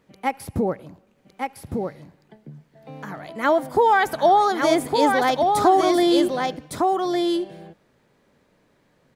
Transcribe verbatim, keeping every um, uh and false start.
exporting, exporting. All right. Now, of course, all of this is like totally, is like totally.